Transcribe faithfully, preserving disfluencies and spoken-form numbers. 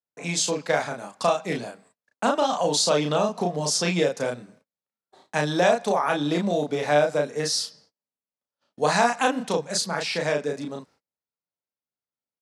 رئيس الكهنة قائلا: أما أوصيناكم وصية أن لا تعلموا بهذا الاسم؟ وها أنتم، اسمع الشهادة دي من